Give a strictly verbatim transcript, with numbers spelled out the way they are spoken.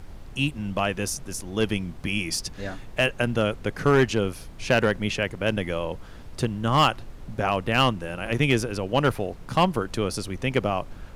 eaten by this this living beast. Yeah. And, and the, the courage of Shadrach, Meshach, Abednego to not bow down then, I think is, is a wonderful comfort to us as we think about